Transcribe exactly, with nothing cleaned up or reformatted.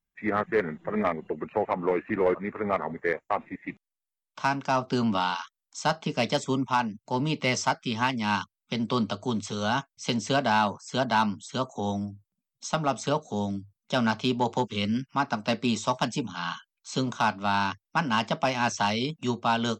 สี่ห้าแสนพนักงานก็ตกเป็นสองสามร้อยสี่ร้อยนี้พนักงานเอามีแต่สามสี่สิบท่านกล่าวเติมว่าสัตว์ที่ใกล้จะสูญพันธุ์ก็มีแต่สัตว์ที่หายากเป็นต้นตระกูลเสือเช่นเสือดาวเสือดำเสือโคร่งสำหรับเสือโคร่งเจ้าหน้าที่บ่พบเห็นมาตั้งแต่ปีสองพันสิบห้าซึ่งคาดว่ามันอาจจะไปอาศัยอยู่ป่าลึก